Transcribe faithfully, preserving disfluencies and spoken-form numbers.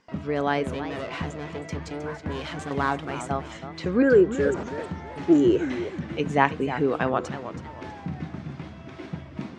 realizing that it has nothing to do with me has allowed myself to really just be exactly who I want to.